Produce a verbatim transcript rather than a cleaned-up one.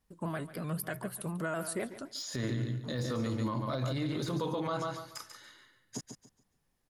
como el que uno está acostumbrado, ¿cierto? Sí, eso mismo. Aquí es un poco más,